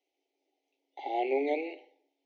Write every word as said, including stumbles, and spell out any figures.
Ahnungen